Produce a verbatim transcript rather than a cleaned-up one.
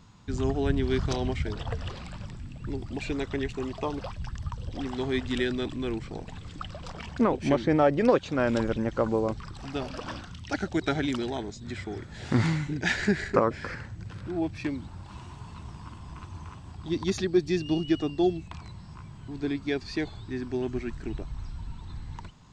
Из-за угла не выехала машина. Ну, машина, конечно, не танк. Немного идиллия на нарушила. Ну, общем, машина одиночная наверняка была. Да. Да, какой-то галимый Ланос дешевый. Так. Ну, в общем, если бы здесь был где-то дом вдалеке от всех, здесь было бы жить круто.